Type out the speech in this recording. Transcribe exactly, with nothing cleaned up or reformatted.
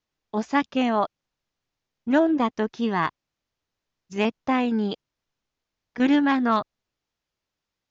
お酒を飲んだときは、絶対に車の